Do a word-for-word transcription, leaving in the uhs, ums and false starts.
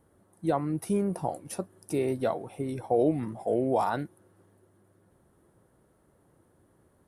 任天堂出嘅遊戲好唔好玩